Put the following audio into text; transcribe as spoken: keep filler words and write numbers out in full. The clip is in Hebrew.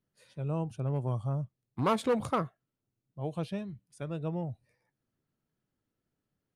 שלום, שלום וברכה. מה שלומך? ברוך השם, בסדר גמור.